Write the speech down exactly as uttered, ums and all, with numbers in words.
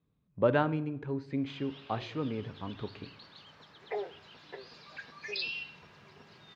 ꯕꯥꯗꯥꯃꯤ ꯅꯤꯡꯊꯧꯁꯤꯡꯁꯨ ꯑꯁ꯭ꯋꯥꯃꯦꯙ ꯄꯥꯡꯊꯣꯛꯈꯤ꯫